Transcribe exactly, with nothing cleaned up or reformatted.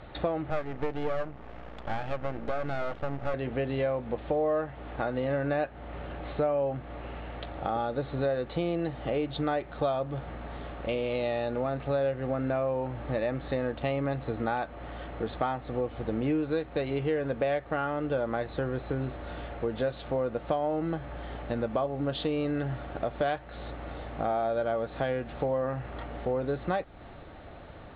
Foam party video. I haven't done a foam party video before on the internet, so uh, this is at a teenage nightclub, and wanted to let everyone know that M C Entertainment is not responsible for the music that you hear in the background. Uh, my services were just for the foam and the bubble machine effects uh, that I was hired for for this night.